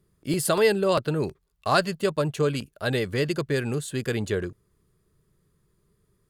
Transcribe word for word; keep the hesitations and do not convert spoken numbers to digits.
ఈ సమయంలో అతను ఆదిత్య పంచోలి అనే వేదిక పేరును స్వీకరించాడు.